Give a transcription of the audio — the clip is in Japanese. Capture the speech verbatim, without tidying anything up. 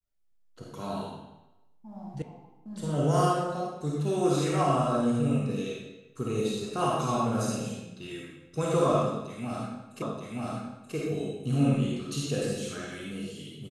とか、で、そのワールドカップ当時はまだ日本でプレーしてた河村選手っていう、ポイントガードっていう、まあ、結構日本で言うとちっちゃい選手がいるイメージ